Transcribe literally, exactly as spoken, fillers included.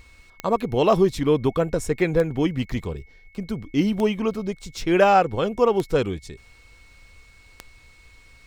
আমাকে বলা হয়েছিল দোকানটা সেকেন্ড হ্যান্ড বই বিক্রি করে, কিন্তু এই বইগুলো তো দেখছি ছেঁড়া আর ভয়ঙ্কর অবস্থায় রয়েছে।